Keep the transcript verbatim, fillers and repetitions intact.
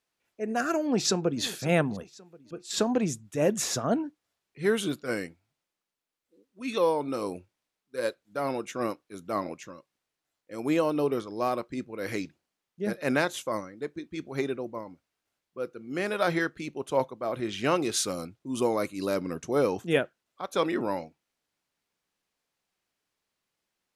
And not only somebody's family, but somebody's dead son? Here's the thing. We all know that Donald Trump is Donald Trump. And we all know there's a lot of people that hate him. Yeah. And, and that's fine. They, people hated Obama. But the minute I hear people talk about his youngest son, who's on like eleven or twelve, yeah, I tell them you're wrong.